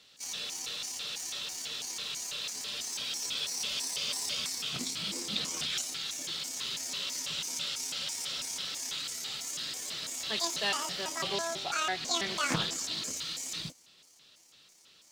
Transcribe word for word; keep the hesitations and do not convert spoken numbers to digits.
Like that, the bubbles are turned on.